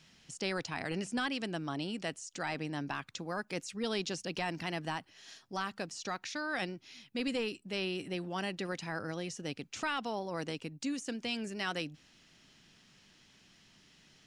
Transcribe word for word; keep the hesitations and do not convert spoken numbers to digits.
stay retired. And it's not even the money that's driving them back to work. It's really just, again, kind of that lack of structure. And maybe they they they wanted to retire early so they could travel or they could do some things. And now they